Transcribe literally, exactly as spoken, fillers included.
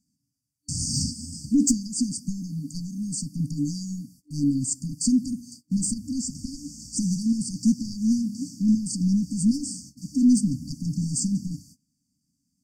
Muchas gracias por habernos acompañado en Spark Center. Nosotros seguiremos aquí todavía unos minutos más, aquí mismo, a continuación.